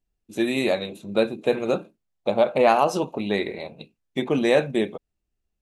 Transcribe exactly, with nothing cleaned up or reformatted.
نبتدي يعني في بداية الترم ده. تمام، هي على حسب الكلية يعني. في كليات بيبقى